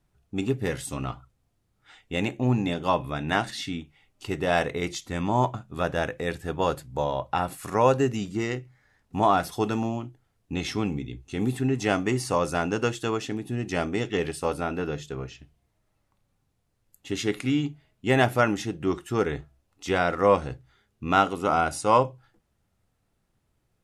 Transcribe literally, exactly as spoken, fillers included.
میگه پرسونا، یعنی اون نقاب و نقشی که در اجتماع و در ارتباط با افراد دیگه ما از خودمون نشون میدیم، که میتونه جنبه سازنده داشته باشه، میتونه جنبه غیر سازنده داشته باشه. چه شکلی؟ یه نفر میشه دکتر جراح مغز و اعصاب